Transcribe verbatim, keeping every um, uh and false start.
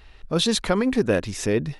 "I was just coming to that," he said.